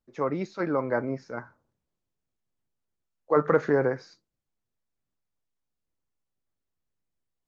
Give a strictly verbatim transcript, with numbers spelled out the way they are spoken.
chorizo y longaniza. ¿Cuál prefieres?